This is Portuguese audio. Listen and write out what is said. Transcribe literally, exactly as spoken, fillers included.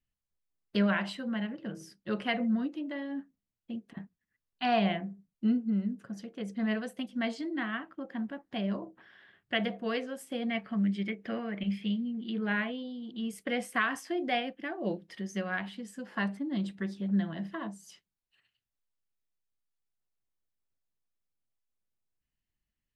Eu acho maravilhoso. Eu quero muito ainda tentar. É, uhum, com certeza. Primeiro você tem que imaginar, colocar no papel, para depois você, né, como diretor, enfim, ir lá e, e expressar a sua ideia para outros. Eu acho isso fascinante, porque não é fácil.